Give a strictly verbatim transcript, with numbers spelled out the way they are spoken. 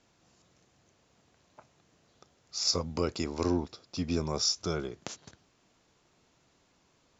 собаки врут тебе настали